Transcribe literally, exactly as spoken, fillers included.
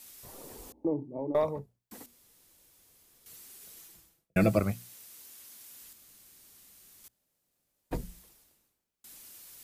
No, a uno abajo. No, no por mí.